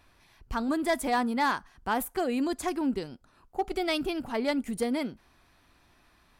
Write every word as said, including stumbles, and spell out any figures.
방문자 제한이나 마스크 의무 착용 등 코비드 나인틴 관련 규제는